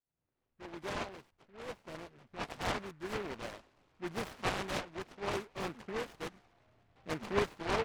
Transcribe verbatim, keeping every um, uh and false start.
So we got all this twist on it, and how do we deal with that? We just find out which way untwisted and twist the rope